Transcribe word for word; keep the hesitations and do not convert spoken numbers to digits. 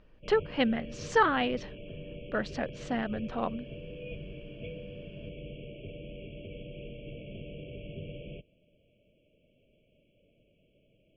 Took him inside, burst out Sam and Tom.